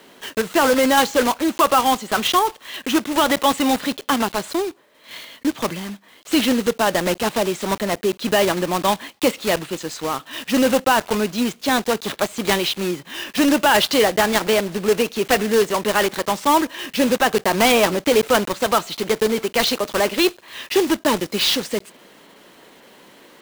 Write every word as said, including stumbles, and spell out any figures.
Faire le ménage seulement une fois par an si ça me chante, je vais pouvoir dépenser mon fric à ma façon. Le problème, c'est que je ne veux pas d'un mec affalé sur mon canapé qui baille en me demandant qu'est-ce qu'il y a à bouffer ce soir. Je ne veux pas qu'on me dise tiens toi qui repasse si bien les chemises. Je ne veux pas acheter la dernière B M W qui est fabuleuse et on paiera les traites ensemble. Je ne veux pas que ta mère me téléphone pour savoir si je t'ai bien donné tes cachets contre la grippe. Je ne veux pas de tes chaussettes.